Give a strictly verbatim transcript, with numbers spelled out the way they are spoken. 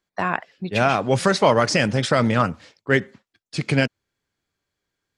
that nutrition. Yeah. Well, first of all, Roxanne, thanks for having me on. Great to connect.